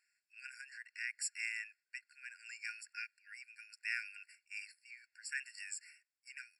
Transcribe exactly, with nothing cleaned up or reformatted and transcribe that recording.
one hundred x, and Bitcoin only goes up or even goes down a few percentages, you know,